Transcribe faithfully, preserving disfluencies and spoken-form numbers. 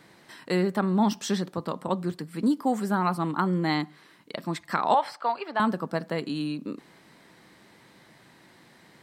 Tam mąż przyszedł po, to, po odbiór tych wyników, znalazłam Annę jakąś K-owską i wydałam tę kopertę i